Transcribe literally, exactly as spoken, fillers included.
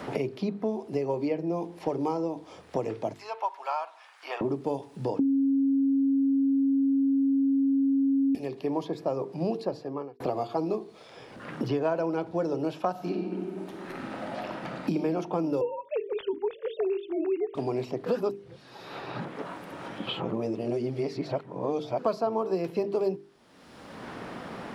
Equipo de gobierno formado por el Partido Popular y el Grupo Vox, en el que hemos estado muchas semanas trabajando. Llegar a un acuerdo no es fácil, y menos cuando, como en este caso, pasamos de ciento veinte